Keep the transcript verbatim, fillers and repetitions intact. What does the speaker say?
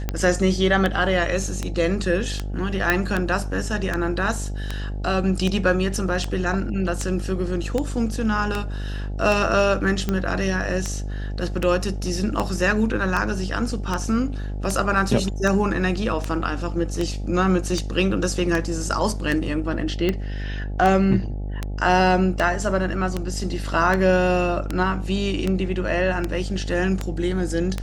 Das heißt, nicht jeder mit A D H S ist identisch. Die einen können das besser, die anderen das. Ähm, die, die bei mir zum Beispiel landen, das sind für gewöhnlich hochfunktionale äh, Menschen mit A D H S. Das bedeutet, die sind auch sehr gut in der Lage, sich anzupassen, was aber natürlich ja. einen sehr hohen Energieaufwand einfach mit sich, ne, mit sich bringt und deswegen halt dieses Ausbrennen irgendwann entsteht. Ähm, mhm. Ähm, da ist aber dann immer so ein bisschen die Frage, na, wie individuell an welchen Stellen Probleme sind.